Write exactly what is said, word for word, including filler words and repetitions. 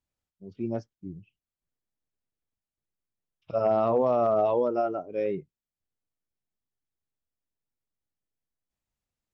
وفي ناس كتير. فهو هو لا لا رايق.